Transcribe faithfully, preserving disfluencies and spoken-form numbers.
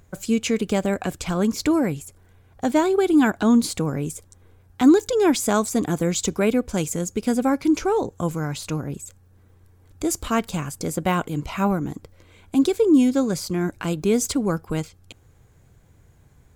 our future together of telling stories, evaluating our own stories, and lifting ourselves and others to greater places because of our control over our stories. This podcast is about empowerment and giving you, the listener, ideas to work with